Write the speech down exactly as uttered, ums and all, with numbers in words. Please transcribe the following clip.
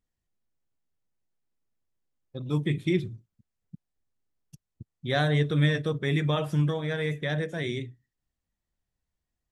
कद्दू की खीर? यार ये तो मैं तो पहली बार सुन रहा हूँ यार, ये क्या रहता है ये?